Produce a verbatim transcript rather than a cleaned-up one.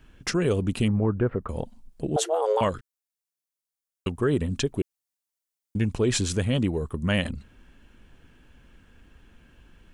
The trail became more difficult, but was well marked, of great antiquity, and in places the handiwork of man.